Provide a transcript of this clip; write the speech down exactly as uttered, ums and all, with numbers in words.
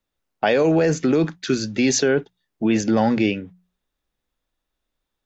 I always looked to the desert with longing.